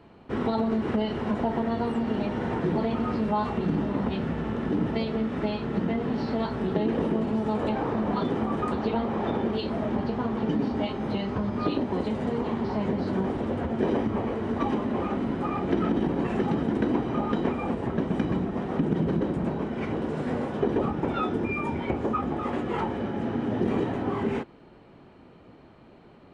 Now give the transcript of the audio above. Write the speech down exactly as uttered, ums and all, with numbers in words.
まもなく朝金の森です。お出口は右側です。水面で水列車緑色のお客様、いちばん線にごじかん来ましてじゅうさんじごじゅっぷんに発車いたします。